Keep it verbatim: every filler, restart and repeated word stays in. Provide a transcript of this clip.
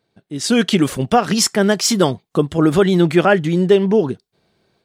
Et ceux qui le font pas risquent un accident, comme pour le vol inaugural du Hindenburg.